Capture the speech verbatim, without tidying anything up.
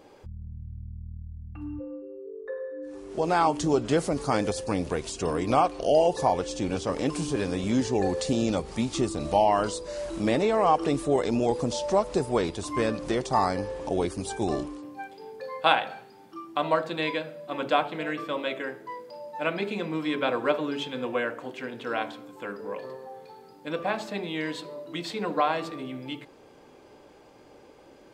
Well, now to a different kind of spring break story. Not all college students are interested in the usual routine of beaches and bars. Many are opting for a more constructive way to spend their time away from school. Hi, I'm Mark Denega. I'm a documentary filmmaker, and I'm making a movie about a revolution in the way our culture interacts with the third world. In the past ten years, we've seen a rise in a unique